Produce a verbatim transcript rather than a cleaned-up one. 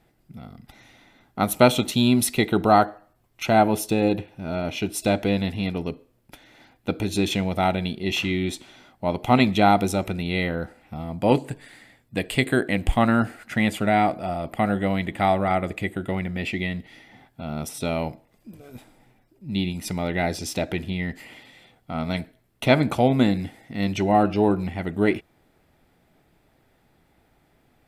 Um, on special teams, kicker Brock Travelsted uh, should step in and handle the the position without any issues, while the punting job is up in the air. Uh, both the kicker and punter transferred out, uh, punter going to Colorado, the kicker going to Michigan. Uh, so needing some other guys to step in here. Uh, then Kevin Coleman and Jawar Jordan have a great